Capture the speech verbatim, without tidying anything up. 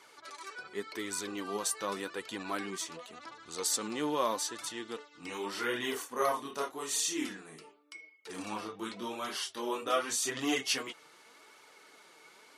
Это из-за него стал я таким малюсеньким. Засомневался тигр. Неужели и вправду такой сильный? Ты, может быть, думаешь, что он даже сильнее, чем я?